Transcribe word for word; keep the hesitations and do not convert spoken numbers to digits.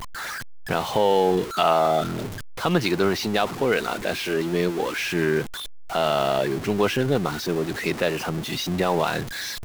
然后呃，他们几个都是新加坡人啦，但是因为我是呃有中国身份嘛，所以我就可以带着他们去新疆玩。